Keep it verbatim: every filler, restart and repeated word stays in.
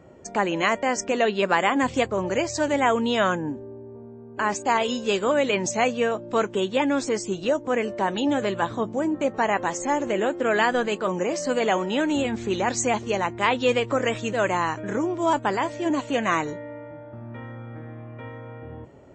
escalinatas que lo llevarán hacia Congreso de la Unión. Hasta ahí llegó el ensayo, porque ya no se siguió por el camino del bajo puente para pasar del otro lado de Congreso de la Unión y enfilarse hacia la calle de Corregidora, rumbo a Palacio Nacional.